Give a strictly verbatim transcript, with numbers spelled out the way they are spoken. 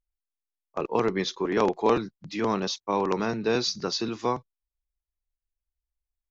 Għall-qorba jinskurjaw ukoll Dionis Paulo Mendes da Silva.